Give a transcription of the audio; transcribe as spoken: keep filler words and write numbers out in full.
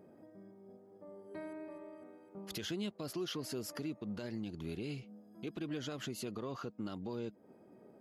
В тишине послышался скрип дальних дверей и приближавшийся грохот набоек